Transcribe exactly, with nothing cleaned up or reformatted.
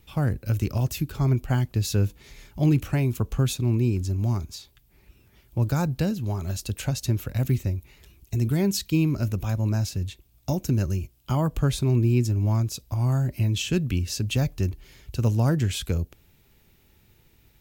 part of the all too common practice of only praying for personal needs and wants. Well, God does want us to trust him for everything. In the grand scheme of the Bible message, ultimately, our personal needs and wants are and should be subjected to the larger scope